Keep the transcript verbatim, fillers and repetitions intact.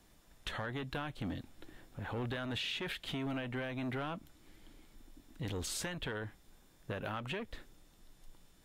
target document. If I hold down the Shift key when I drag and drop, it'll center that object.